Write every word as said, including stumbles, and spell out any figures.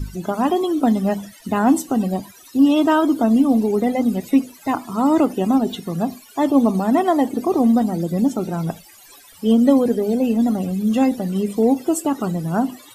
Gardening பண்ணுங்க, dance பண்ணுங்க, ஏதாவது பண்ணி உங்க உடலை நீங்க ஃபிட்டா ஆரோக்கியமா வச்சுக்கோங்க. அது உங்க மனநலத்திற்கும் ரொம்ப நல்லதுன்னு சொல்றாங்க. எந்த ஒரு வேலையும் நம்ம என்ஜாய் பண்ணி ஃபோக்கஸ்டா பண்ணுனா